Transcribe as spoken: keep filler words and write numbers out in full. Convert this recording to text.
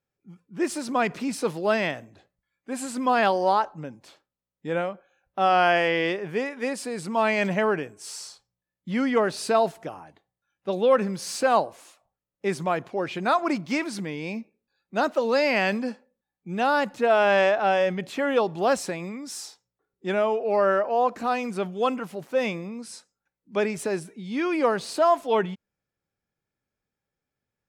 this is my piece of land. This is my allotment, you know. Uh, th- this is my inheritance. You yourself, God. The Lord himself is my portion. Not what he gives me, not the land, not uh, uh, material blessings, you know, or all kinds of wonderful things. But he says, you yourself, Lord,